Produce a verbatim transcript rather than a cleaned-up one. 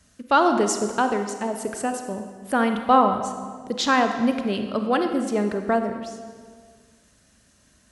He followed this with others as successful, signed Boz, the child nickname of one of his younger brothers.